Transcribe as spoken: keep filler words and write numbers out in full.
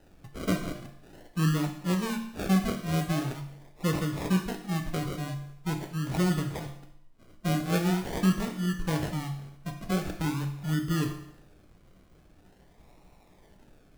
And that every simple idea has a simple impression which resembles it, and every simple impression a corresponding idea.